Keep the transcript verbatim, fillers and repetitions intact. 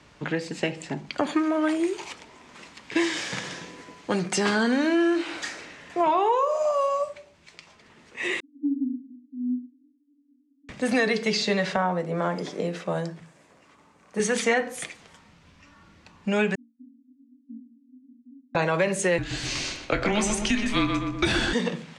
Größe sechzehn. Ach mein. Und dann... Oh. Das ist eine richtig schöne Farbe, die mag ich eh voll. Das ist jetzt null bis kleiner, wenn es ein großes Kind wird.